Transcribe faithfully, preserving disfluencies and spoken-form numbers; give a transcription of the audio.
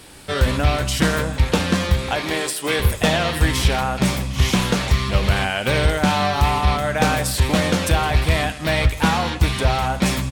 An archer, I'd miss with every shot. No matter how hard I squint, I can't make out the dot.